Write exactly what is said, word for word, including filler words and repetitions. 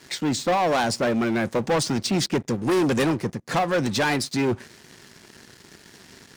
we saw last night, Monday Night Football. So the Chiefs get the win, but they don't get the cover. The Giants do.